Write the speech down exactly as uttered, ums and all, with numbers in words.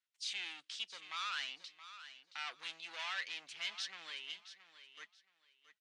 to keep in mind uh, when you are intentionally re-